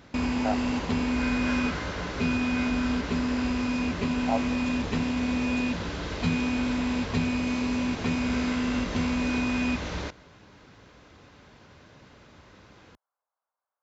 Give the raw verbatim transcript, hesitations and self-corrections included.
Ja. Okay.